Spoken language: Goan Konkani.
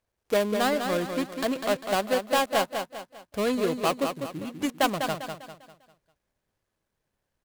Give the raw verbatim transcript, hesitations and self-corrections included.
केन्नाय वळखीक आनी अस्ताव्यस्त आसा, थंय येवपाकूच भीत दिसता म्हाका.